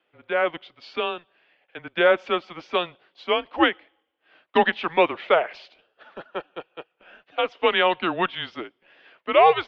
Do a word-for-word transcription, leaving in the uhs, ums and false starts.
The dad looks at the son, and the dad says to the son, son, quick, go get your mother fast. That's funny, I don't care what you say. But all of his